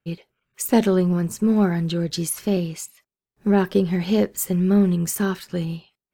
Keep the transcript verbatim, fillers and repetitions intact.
settling once more on Georgie's face, rocking her hips and moaning softly.